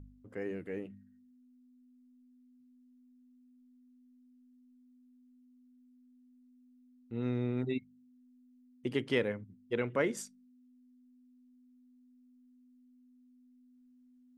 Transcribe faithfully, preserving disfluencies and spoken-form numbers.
Ok, ok. Mm, ¿y, y qué quiere? ¿Quiere un país?